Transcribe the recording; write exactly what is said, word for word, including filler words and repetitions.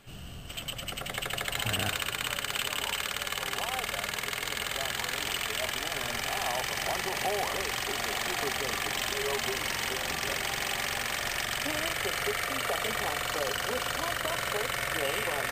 Here's the sixty second tax break, which counts up first string one.